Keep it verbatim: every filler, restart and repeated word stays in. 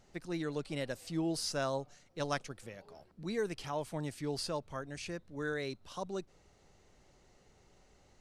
Typically, you're looking at a fuel cell electric vehicle. We are the California Fuel Cell Partnership. We're a public